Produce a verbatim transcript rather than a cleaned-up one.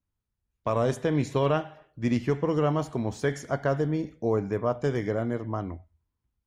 Para esta emisora dirigió programas como Sex Academy o El Debate de Gran Hermano.